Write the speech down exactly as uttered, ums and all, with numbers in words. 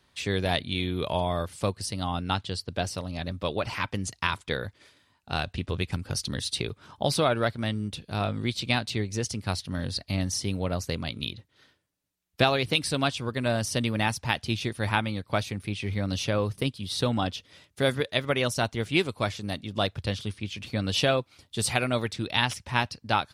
sure that you are focusing on not just the best-selling item, but what happens after uh, people become customers too. Also, I'd recommend uh, reaching out to your existing customers and seeing what else they might need. Valerie, thanks so much. We're going to send you an Ask Pat t-shirt for having your question featured here on the show. Thank you so much. For every, everybody else out there, if you have a question that you'd like potentially featured here on the show, just head on over to ask pat dot